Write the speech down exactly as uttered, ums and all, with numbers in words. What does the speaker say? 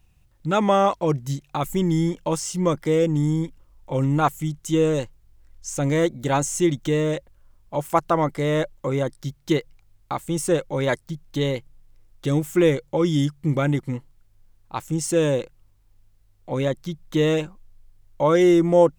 Nama odi afini osimake ni onafitie sange jiran serike ofatamake oyakike afinse oyakike keunfle oyeikunbanekun afinse oyakike oemot